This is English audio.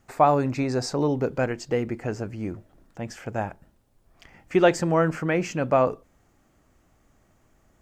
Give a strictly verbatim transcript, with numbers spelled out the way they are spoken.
following Jesus a little bit better today because of you. Thanks for that. If you'd like some more information about